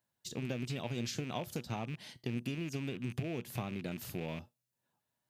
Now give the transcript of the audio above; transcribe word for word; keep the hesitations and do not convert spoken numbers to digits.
um damit die auch ihren schönen Auftritt haben, dann gehen die so mit dem Boot, fahren die dann vor.